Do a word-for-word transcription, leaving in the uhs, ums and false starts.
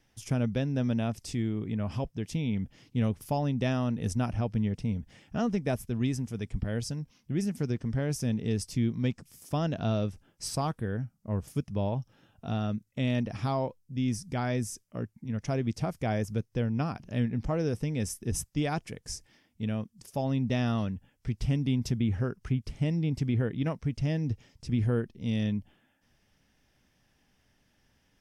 trying to bend them enough to, you know, help their team. You know, falling down is not helping your team. I don't think that's the reason for the comparison. The reason for the comparison is to make fun of soccer or football, um, and how these guys are, you know, try to be tough guys, but they're not. And, and part of the thing is is theatrics. You know, falling down, pretending to be hurt, pretending to be hurt. You don't pretend to be hurt in